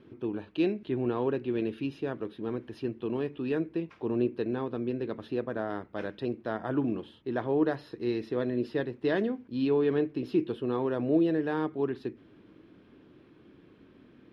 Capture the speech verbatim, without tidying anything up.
Douglas Ken, que es una obra que beneficia aproximadamente ciento nueve estudiantes con un internado también de capacidad para, para treinta alumnos. Las obras eh, se van a iniciar este año y obviamente, insisto, es una obra muy anhelada por el sector.